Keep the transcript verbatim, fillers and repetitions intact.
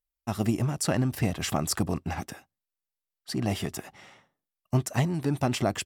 Haare wie immer zu einem Pferdeschwanz gebunden hatte. Sie lächelte, und einen Wimpernschlag